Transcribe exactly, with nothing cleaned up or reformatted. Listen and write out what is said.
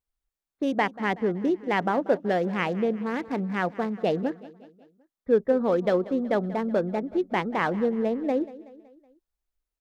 Khi Bạc Hòa Thượng biết là báu vật lợi hại nên hóa thành hào quang chạy mất. Thừa cơ hội Đậu Tiên Đồng đang bận đánh Thiết Bản đạo nhân lén lấy